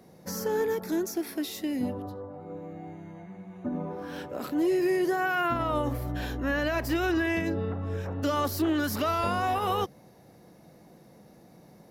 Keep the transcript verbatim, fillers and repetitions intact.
Seine Grenze verschiebt. Wach nie wieder auf, Melatonin, draußen ist Rauch.